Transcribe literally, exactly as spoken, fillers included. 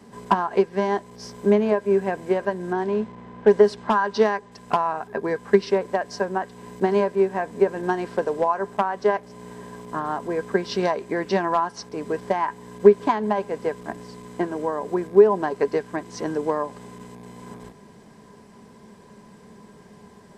uh, events. Many of you have given money for this project. Uh, we appreciate that so much. Many of you have given money for the water project. Uh, we appreciate your generosity with that. We can make a difference in the world. We will make a difference in the world.